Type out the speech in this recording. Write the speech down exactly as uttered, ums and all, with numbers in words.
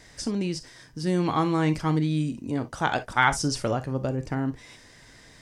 Some of these Zoom online comedy, you know, cl- classes, for lack of a better term,